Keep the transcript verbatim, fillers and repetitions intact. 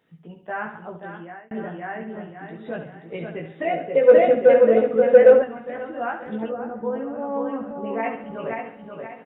distintas autoridades, autoridades y las instituciones. El tercer, por ejemplo, de los cruceros de nuestra ciudad, y no podemos negar, negar, negar.